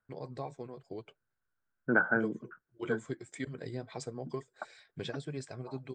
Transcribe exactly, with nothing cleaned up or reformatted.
نقط ضعفه ونقط قوته. ده ولو حقيقي. في ولو في في يوم من الأيام حصل موقف مش عايزه يستعملها ضده،